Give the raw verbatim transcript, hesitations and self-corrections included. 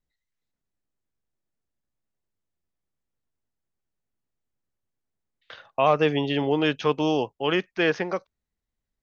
아, 네, 민지님. 오늘 저도 어릴 때